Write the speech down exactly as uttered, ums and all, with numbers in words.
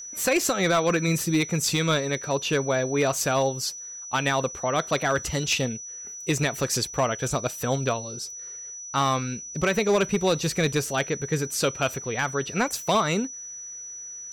say something about what it means to be a consumer in a culture where we ourselves are now the product. Like, our attention is Netflix's product. It's not the film dollars. Um, but I think a lot of people are just going to dislike it because it's so perfectly average, and that's fine.